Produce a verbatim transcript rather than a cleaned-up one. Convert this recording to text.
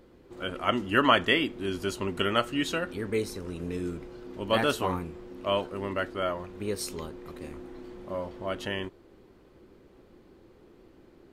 I'm. You're my date. Is this one good enough for you, sir? You're basically nude. What about That's this one? Fine. Oh, it went back to that one. Be a slut. Okay. Oh, well, I changed.